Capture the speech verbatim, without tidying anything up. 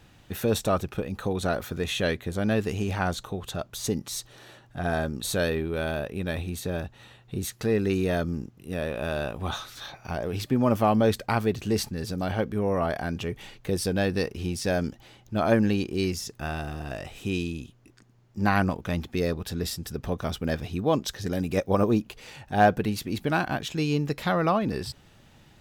we first started putting calls out for this show, because I know that he has caught up since. Um, so, uh, you know, he's uh, he's clearly, um, you know, uh, well, uh, he's been one of our most avid listeners, and I hope you're all right, Andrew, because I know that he's um, not only is uh, he now not going to be able to listen to the podcast whenever he wants, because he'll only get one a week, uh, but he's he's been out actually in the Carolinas.